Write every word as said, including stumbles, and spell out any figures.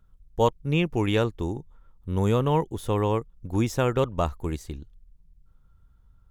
পত্নীৰ পৰিয়ালটো নোয়নৰ ওচৰৰ গুইচাৰ্ডত বাস কৰিছিল।